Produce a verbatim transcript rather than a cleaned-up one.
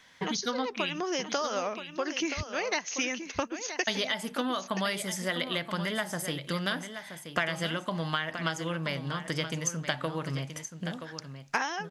Nosotros le ponemos de todo, ponemos porque de todo, no era así entonces. No era así. Oye, así como, como dices, o sea, le, le ponen las aceitunas para hacerlo como más, más gourmet, ¿no? Entonces ya tienes un taco gourmet, ¿no? Ah,